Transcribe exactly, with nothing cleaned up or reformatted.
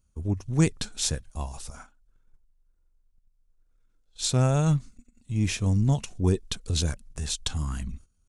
would wit, said Arthur. Sir, ye shall not wit as at this time.